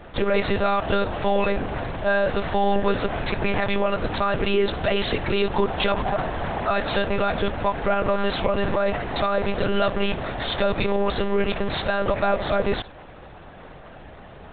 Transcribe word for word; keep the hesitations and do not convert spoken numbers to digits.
two races after falling. Uh, the fall was a particularly heavy one at the time, but he is basically a good jumper. I'd certainly like to have popped round on this one in my time. He's a lovely, scopy horse and really can stand off outside his